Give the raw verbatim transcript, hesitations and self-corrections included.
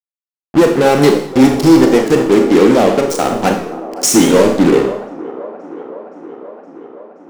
เวียดนามเนี่ยพื้นที่ในเส้นก๋วยเตี๋ยวยาวตั้ง สามพันสี่ร้อย กิโล